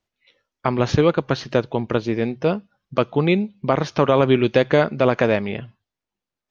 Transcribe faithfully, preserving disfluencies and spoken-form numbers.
Amb la seva capacitat com presidenta, Bakunin va restaurar la biblioteca de l'Acadèmia.